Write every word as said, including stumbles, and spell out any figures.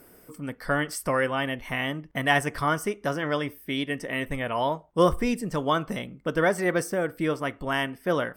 from the current storyline at hand, and as a conceit doesn't really feed into anything at all. Well, it feeds into one thing, but the rest of the episode feels like bland filler.